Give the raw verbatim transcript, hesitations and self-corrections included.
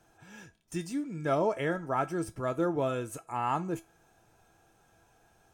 Did you know Aaron Rodgers' brother was on the